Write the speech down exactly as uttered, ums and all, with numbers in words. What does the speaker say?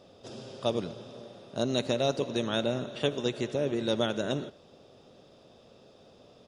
قبل أنك لا تقدم على حفظ كتاب إلا بعد أن